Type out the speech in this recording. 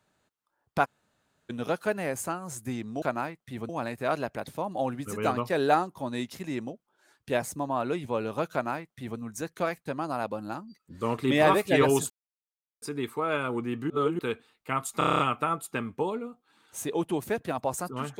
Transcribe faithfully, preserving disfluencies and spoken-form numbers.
par une reconnaissance des mots, connaître, puis il va à l'intérieur de la plateforme. On lui dit dans donc. quelle langue qu'on a écrit les mots. Puis à ce moment-là, il va le reconnaître, puis il va nous le dire correctement dans la bonne langue. Donc, les Mais profs avec qui version... osent, tu sais, des fois, au début, là, quand tu t'entends, tu t'aimes pas, là. C'est auto-fait, puis en passant, ouais. tout ce